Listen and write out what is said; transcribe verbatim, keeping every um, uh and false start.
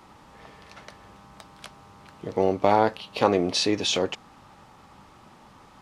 You're going back, you can't even see the search.